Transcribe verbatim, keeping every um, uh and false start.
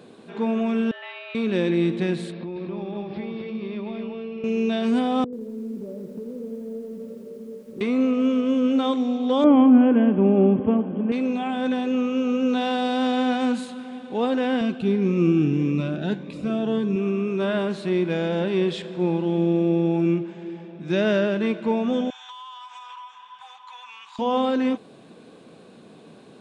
الليل لتسكنوا فيه والنهار إن الله لذو فضل على الناس ولكن أكثر الناس لا يشكرون ذلكم الله ربكم خالق